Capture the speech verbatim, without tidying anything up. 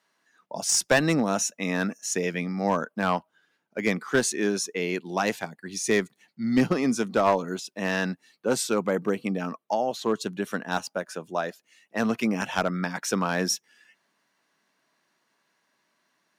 while spending less and saving more. Now, again, Chris is a life hacker. He saved millions of dollars and does so by breaking down all sorts of different aspects of life and looking at how to maximize